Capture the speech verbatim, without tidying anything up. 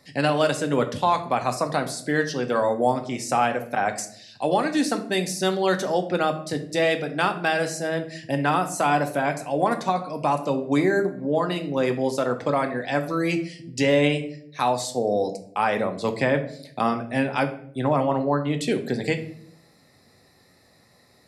And that led us into a talk about how sometimes spiritually there are wonky side effects. I want to do something similar to open up today, but not medicine and not side effects. I want to talk about the weird warning labels that are put on your everyday household items, okay? Um, and I, you know what, I want to warn you too, because in case